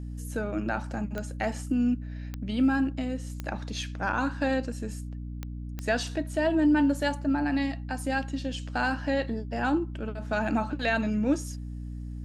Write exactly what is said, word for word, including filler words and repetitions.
So, und auch dann das Essen, wie man isst, auch die Sprache, das ist sehr speziell, wenn man das erste Mal eine asiatische Sprache lernt oder vor allem auch lernen muss.